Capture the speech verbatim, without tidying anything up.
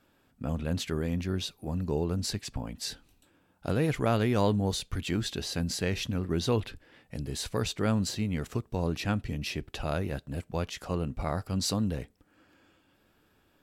Mount Leinster Rangers one goal and six points. A late rally almost produced a sensational result in this first round senior football championship tie at Netwatch Cullen Park on Sunday.